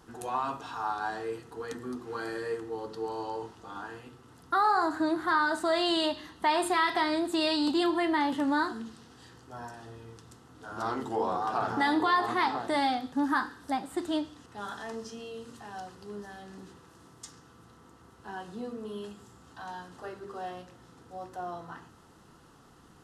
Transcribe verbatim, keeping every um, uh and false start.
瓜牌贵不贵？我多买。哦，很好，所以白霞感恩节一定会买什么？买南瓜派。南瓜派，对，很好。来，思婷。感恩节呃不能呃玉米呃贵不贵？我都买。